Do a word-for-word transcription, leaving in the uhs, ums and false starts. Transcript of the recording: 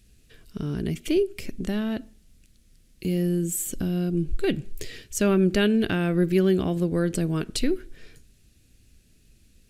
Uh, and I think that is um, good. So I'm done uh, revealing all the words I want to.